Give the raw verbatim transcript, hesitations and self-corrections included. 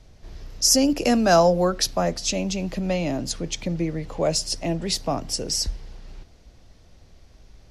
SyncML works by exchanging commands, which can be requests and responses.